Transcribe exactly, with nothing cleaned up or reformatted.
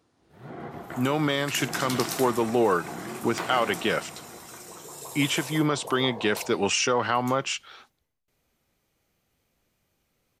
No man should come before the Lord without a gift. Each of you must bring a gift that will show how much